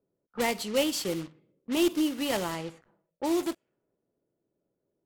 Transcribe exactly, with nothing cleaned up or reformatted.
Graduation made me realize all the